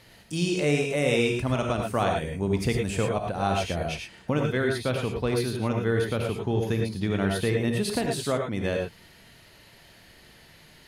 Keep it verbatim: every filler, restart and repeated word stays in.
E A A coming up on Friday. We'll be taking the show up to Oshkosh. One of the very special places, one of the very special cool things to do in our state. And it just kind of struck me that